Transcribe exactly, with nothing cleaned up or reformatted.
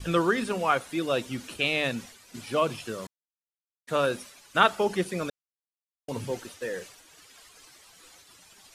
And the reason why I feel like you can judge them, because not focusing on the I want to focus there.